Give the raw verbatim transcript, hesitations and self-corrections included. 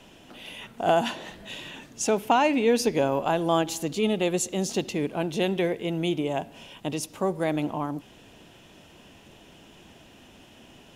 Uh, so five years ago, I launched the Geena Davis Institute on Gender in Media and its programming arm.